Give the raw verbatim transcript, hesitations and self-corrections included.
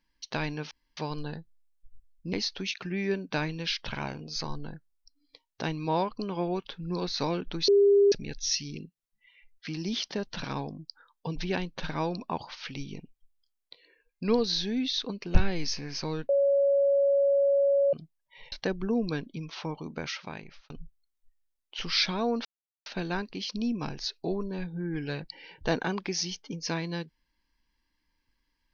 deine Wonne, nächst durchglühen deine Strahlensonne. Dein Morgenrot nur soll durchs mir ziehen, wie lichter Traum und wie ein Traum auch fliehen. Nur süß und leise soll der Blumen im Vorüberschweifen. Zu schauen verlang ich niemals ohne Höhle dein Angesicht in seiner